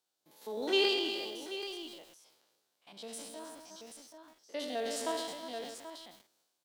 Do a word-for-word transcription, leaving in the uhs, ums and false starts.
Believe it. And Joseph does. There's no discussion. No discussion.